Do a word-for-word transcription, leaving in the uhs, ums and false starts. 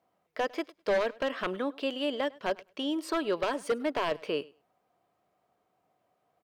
कथित तौर पर हमलों के लिए लगभग तीन सौ युवा जिम्मेदार थे।